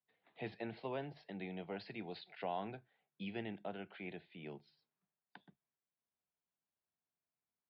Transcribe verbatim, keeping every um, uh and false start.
His influence in the university was strong even in other creative fields.